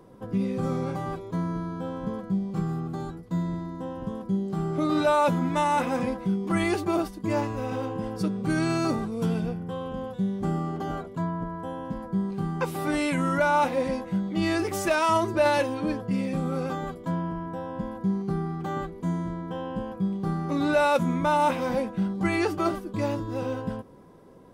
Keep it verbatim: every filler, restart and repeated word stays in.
You who love mine bring us both together so good. I feel right, music sounds better with you. Love mine bring us both together.